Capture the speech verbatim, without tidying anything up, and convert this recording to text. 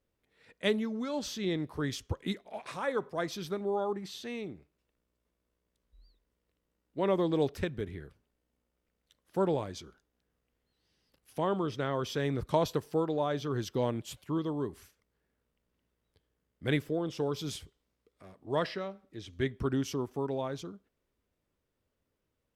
And you will see increased, higher prices than we're already seeing. One other little tidbit here. Fertilizer. Farmers now are saying the cost of fertilizer has gone through the roof. Many foreign sources, uh, Russia is a big producer of fertilizer.